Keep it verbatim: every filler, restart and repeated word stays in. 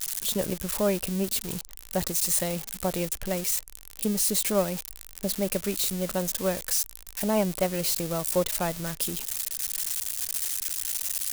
Fortunately, before he can reach me, that is to say, the body of the place, he must destroy, must make a breach in the advanced works, and I am devilishly well fortified, Marquis.